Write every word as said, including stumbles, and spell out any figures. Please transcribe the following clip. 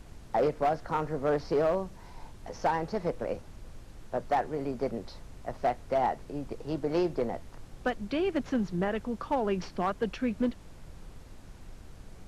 It was controversial uh, scientifically, but that really didn't affect Dad. He, he believed in it. But Davidson's medical colleagues thought the treatment